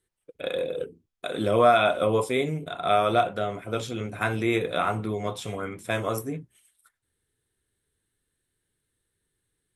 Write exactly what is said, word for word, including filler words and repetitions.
آه، اللي هو هو فين، آه لا ده ما حضرش الامتحان ليه، عنده ماتش مهم، فاهم قصدي؟